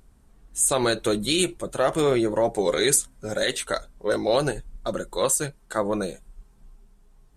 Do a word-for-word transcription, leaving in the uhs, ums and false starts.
Саме тоді потрапили в Європу рис, гречка, лимони, абрикоси, кавуни.